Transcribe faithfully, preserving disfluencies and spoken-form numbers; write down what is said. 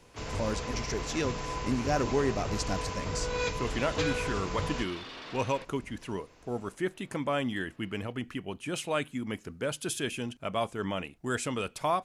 as far as interest rates yield, and you got to worry about these types of things. So if you're not really sure what to do, we'll help coach you through it. For over fifty combined years, we've been helping people just like you make the best decisions about their money. We're some of the top